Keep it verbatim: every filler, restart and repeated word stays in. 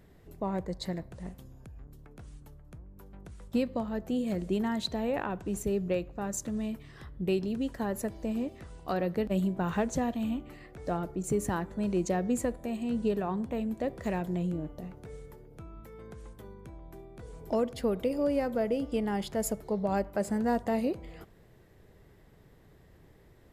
बहुत अच्छा लगता है। ये बहुत ही हेल्दी नाश्ता है, आप इसे ब्रेकफास्ट में डेली भी खा सकते हैं और अगर कहीं बाहर जा रहे हैं तो आप इसे साथ में ले जा भी सकते हैं। ये लॉन्ग टाइम तक ख़राब नहीं होता है और छोटे हो या बड़े ये नाश्ता सबको बहुत पसंद आता है।